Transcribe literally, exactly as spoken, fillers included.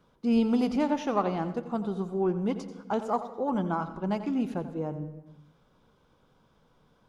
Die militärische Variante konnte sowohl mit als auch ohne Nachbrenner geliefert werden.